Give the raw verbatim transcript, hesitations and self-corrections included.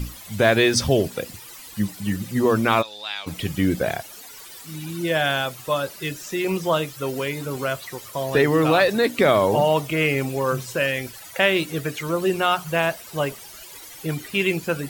that is holding. You you you are not allowed to do that. Yeah, but it seems like the way the refs were calling, they were letting it go all game. Were saying, "Hey, if it's really not that like impeding to the